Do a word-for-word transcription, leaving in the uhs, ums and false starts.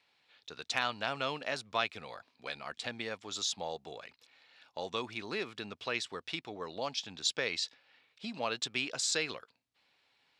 to the town now known as Baikonur when Artemyev was a small boy. Although he lived in the place where people were launched into space, he wanted to be a sailor.